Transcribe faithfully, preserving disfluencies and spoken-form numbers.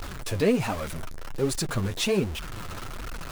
Today, however, there was to come a change.